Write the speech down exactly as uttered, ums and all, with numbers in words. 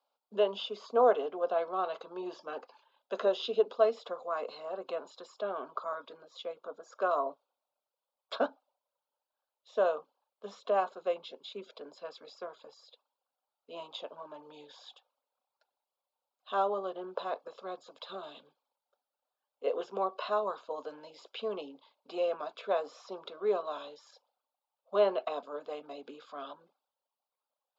Then she snorted with ironic amusement, because she had placed her white head against a stone carved in the shape of a skull. So, the staff of ancient chieftains has resurfaced, the ancient woman mused. How will it impact the threads of time? It was more powerful than these puny Dieu Maîtres seem to realize, whenever they may be from.